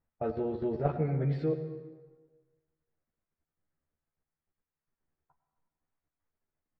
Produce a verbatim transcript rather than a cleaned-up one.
Also so Sachen, wenn ich so,